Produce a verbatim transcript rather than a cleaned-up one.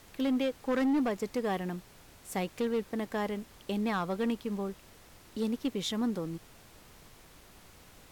സൈക്കിളിന്റെ കുറഞ്ഞ ബജറ്റ് കാരണം സൈക്കിൾ വിൽപ്പനക്കാരൻ എന്നെ അവഗണിക്കുമ്പോൾ എനിക്ക് വിഷമം തോന്നി.